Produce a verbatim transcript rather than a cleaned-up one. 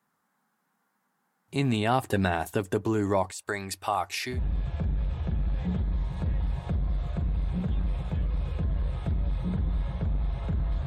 In the aftermath of the Blue Rock Springs Park shoot,